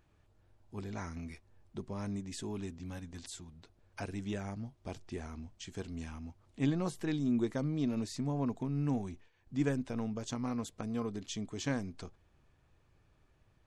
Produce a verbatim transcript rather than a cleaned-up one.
O le langhe, dopo anni di sole e di mari del sud. Arriviamo, partiamo, ci fermiamo e le nostre lingue camminano e si muovono con noi, diventano un baciamano spagnolo del Cinquecento.